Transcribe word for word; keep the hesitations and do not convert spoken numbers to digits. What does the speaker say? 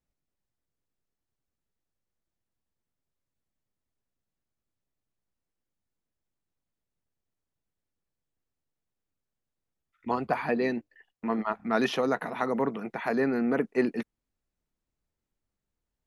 ما هو انت حاليا، ما ما- معلش اقول لك على حاجه برضو. انت حاليا المرك... ال... ال-